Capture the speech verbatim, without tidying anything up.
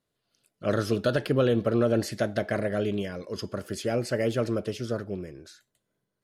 El resultat equivalent per a una densitat de càrrega lineal o superficial segueix els mateixos arguments.